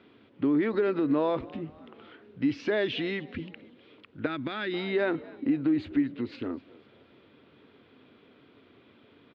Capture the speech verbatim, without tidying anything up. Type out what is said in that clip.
do Rio Grande do Norte, de Sergipe, da Bahia e do Espírito Santo.